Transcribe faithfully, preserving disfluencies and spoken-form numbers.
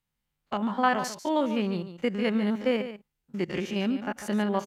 tohle rozpoložení, ty dvě minuty vydržím, tak se mi vlastně